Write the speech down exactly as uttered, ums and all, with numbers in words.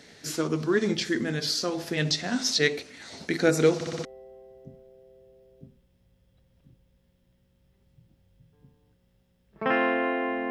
So the breathing treatment is so fantastic because it opens